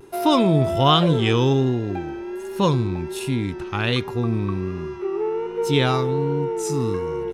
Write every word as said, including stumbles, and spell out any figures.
凤凰游，凤去台空，将自